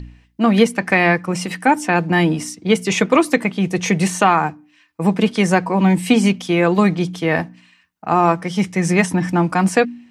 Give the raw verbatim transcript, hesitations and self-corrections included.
Ну, есть такая классификация, одна из. Есть еще просто какие-то чудеса, вопреки законам физики, логики, каких-то известных нам концептов.